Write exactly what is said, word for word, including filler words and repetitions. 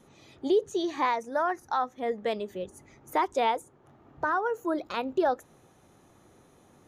Lychee has lots of health benefits such as powerful antioxidants